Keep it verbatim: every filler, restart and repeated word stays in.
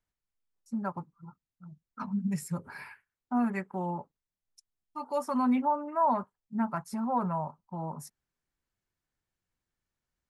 住んだことがあるんですよ。なので、こう、そこ、その日本の、なんか地方の、こう、